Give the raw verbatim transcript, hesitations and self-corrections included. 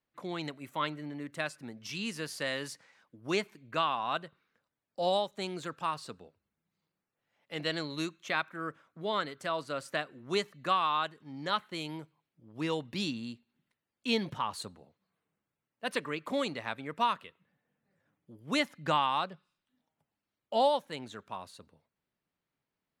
coin that we find in the New Testament. Jesus says, with God, all things are possible. And then in Luke chapter one, it tells us that with God, nothing will be impossible. That's a great coin to have in your pocket. With God, all things are possible.